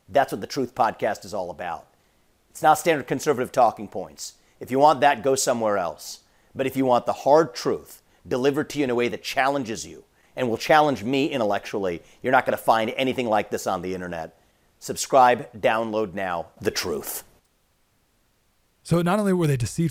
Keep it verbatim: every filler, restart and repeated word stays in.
That's what the Truth Podcast is all about. It's not standard conservative talking points. If you want that, go somewhere else. But if you want the hard truth delivered to you in a way that challenges you and will challenge me intellectually, you're not going to find anything like this on the internet. Subscribe, download now, The Truth. So not only were they deceitful,